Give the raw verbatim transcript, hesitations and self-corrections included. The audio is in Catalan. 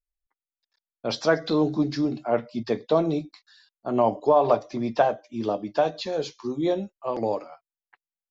Es tracta d'un conjunt arquitectònic en el qual l'activitat i l'habitatge es produïen alhora.